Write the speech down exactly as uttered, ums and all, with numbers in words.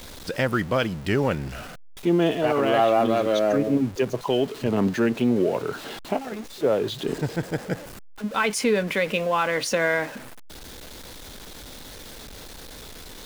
What's everybody doing? Human interaction is extremely difficult, and I'm drinking water. How are you guys doing? I too am drinking water, sir.